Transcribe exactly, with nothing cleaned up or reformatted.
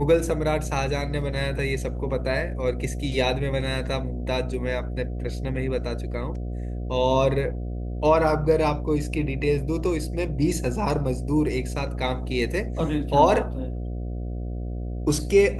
मुगल सम्राट शाहजहां ने बनाया था, ये सबको पता है। और किसकी याद में बनाया था? मुमताज, जो मैं अपने प्रश्न में ही बता चुका हूँ। और और अगर आपको इसकी डिटेल्स दूं तो इसमें बीस हजार मजदूर एक साथ काम किए थे। और उसके